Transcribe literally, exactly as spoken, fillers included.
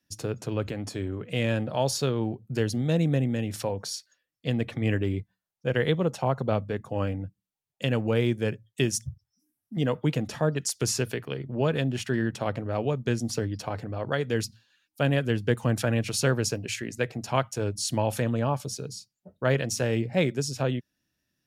to, to look into. And also there's many, many, many folks in the community that are able to talk about Bitcoin in a way that is, you know, we can target specifically what industry you're talking about, what business are you talking about, right? There's finan- there's Bitcoin financial service industries that can talk to small family offices, right? And say, hey, this is how you